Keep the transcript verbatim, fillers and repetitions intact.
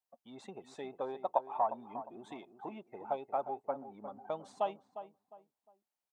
而星期四對德國下議院表示，土耳其係大部分移民向西